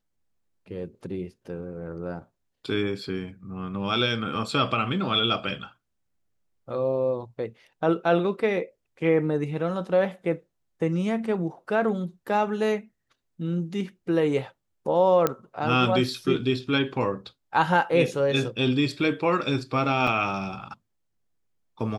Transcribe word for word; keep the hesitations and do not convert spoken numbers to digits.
Qué triste, de verdad. Sí, sí, no, no vale, no- o sea, para mí no vale la pena. Oh, ok. Al- algo que, que me dijeron la otra vez que tenía que buscar un cable, un Display Sport, Ah, algo display, así. DisplayPort. Ajá, Eh, eso, es- eso. el DisplayPort es para, como